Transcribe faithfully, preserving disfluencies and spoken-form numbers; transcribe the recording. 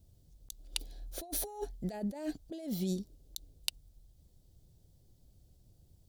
Fofo, dada kple vi.